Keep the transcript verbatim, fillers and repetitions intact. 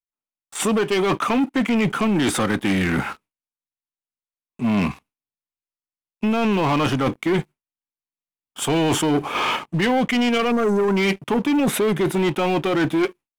すべてが完璧に管理されている。うん。何の話だっけ？そうそう。病気にならないようにとても清潔に保たれて、